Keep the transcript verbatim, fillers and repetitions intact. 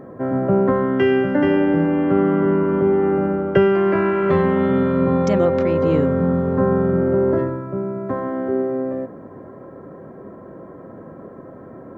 Demo preview.